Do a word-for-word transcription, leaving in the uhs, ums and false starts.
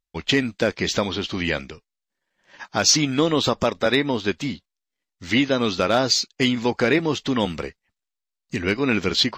ochenta que estamos estudiando. Así no nos apartaremos de ti. Vida nos darás e invocaremos tu nombre. Y luego en el versículo